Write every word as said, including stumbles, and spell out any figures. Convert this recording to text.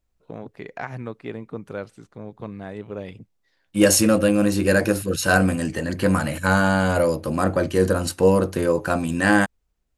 como que, ah, no quiere encontrarse, es como con nadie por ahí. Y así no tengo ni siquiera que esforzarme en el tener que manejar o tomar cualquier transporte o caminar.